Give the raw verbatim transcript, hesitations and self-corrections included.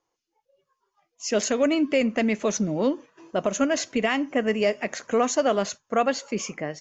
Si el segon intent també fos nul, la persona aspirant quedaria exclosa de les proves físiques.